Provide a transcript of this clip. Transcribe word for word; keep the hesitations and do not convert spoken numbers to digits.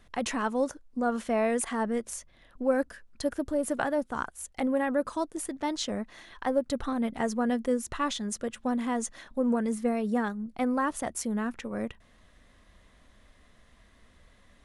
I traveled, love affairs, habits, work took the place of other thoughts, and when I recalled this adventure, I looked upon it as one of those passions which one has when one is very young, and laughs at soon afterward.